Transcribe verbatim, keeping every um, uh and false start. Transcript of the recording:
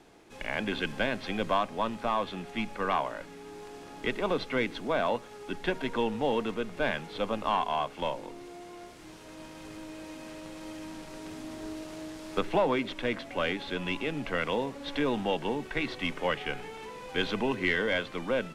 and is advancing about one thousand feet per hour. It illustrates well the typical mode of advance of an ah-ah flow. The flowage takes place in the internal, still mobile, pasty portion, visible here as the red